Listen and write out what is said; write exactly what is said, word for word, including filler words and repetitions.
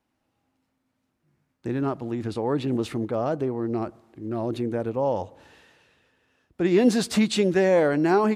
They did not believe his origin was from God. They were not acknowledging that at all. But he ends his teaching there, and now he